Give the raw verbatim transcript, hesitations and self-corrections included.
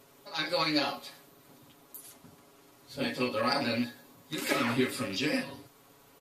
I'm going out. So I told her, Alan, you came here from jail.